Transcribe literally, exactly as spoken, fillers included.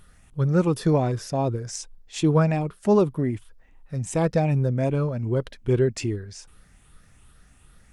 When Little Two Eyes saw this, she went out full of grief and sat down in the meadow and wept bitter tears.